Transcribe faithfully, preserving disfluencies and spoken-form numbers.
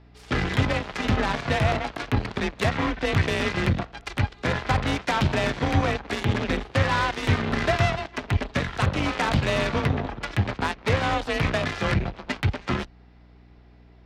Divertit la terre, c'est bien pour tes pays. C'est ça qui plaît-vous et puis restez la vérité. C'est ça qui plaît-vous, pas déranger personne.